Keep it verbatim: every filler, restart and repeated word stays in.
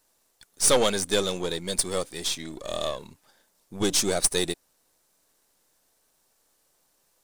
someone is dealing with a mental health issue, um, which you have stated